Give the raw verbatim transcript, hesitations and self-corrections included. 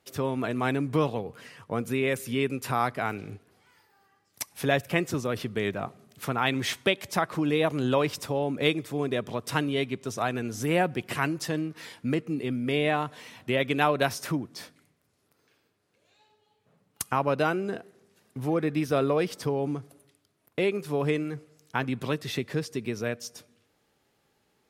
in meinem Büro und sehe es jeden Tag an. Vielleicht kennst du solche Bilder. Von einem spektakulären Leuchtturm. Irgendwo in der Bretagne gibt es einen sehr bekannten, mitten im Meer, der genau das tut. Aber dann wurde dieser Leuchtturm irgendwohin an die britische Küste gesetzt